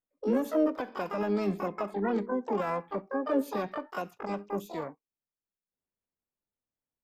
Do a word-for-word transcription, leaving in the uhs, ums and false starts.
No s'han detectat elements del patrimoni cultural que puguen ser afectats per l'actuació.